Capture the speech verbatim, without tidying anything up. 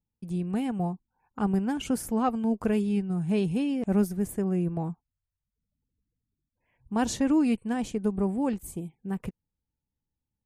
Діймемо, а ми нашу славну Україну гей-гей розвеселимо. Марширують наші добровольці на